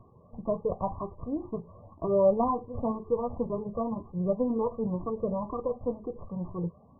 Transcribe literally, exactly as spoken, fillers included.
tout à fait attractif. Euh, là, en plus, en l'occurrence, ces derniers temps, donc, il y avait une offre, il me semble qu'elle est encore d'actualité, parce qu'on est sur les